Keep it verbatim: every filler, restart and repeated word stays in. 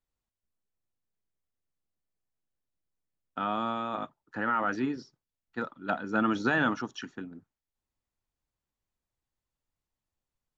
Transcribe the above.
آه كريم عبد العزيز كده. لا، زي انا مش زي انا ما شفتش الفيلم ده.